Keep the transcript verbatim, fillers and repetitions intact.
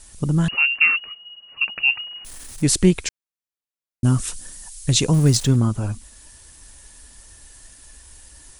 For the matter, you speak true enough, as you always do, Mother.